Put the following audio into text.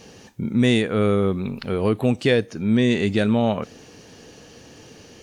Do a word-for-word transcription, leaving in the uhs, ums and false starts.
mais euh, Reconquête, mais également